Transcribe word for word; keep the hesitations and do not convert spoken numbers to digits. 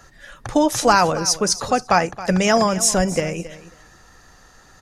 Paul Flowers was caught by "The Mail on Sunday"